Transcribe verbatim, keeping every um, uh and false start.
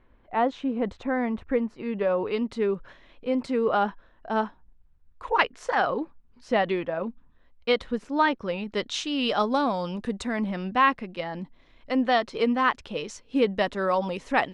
as she had turned Prince Udo into, into a, a... "Quite so," said Udo. It was likely that she alone could turn him back again, and that in that case he had better only threaten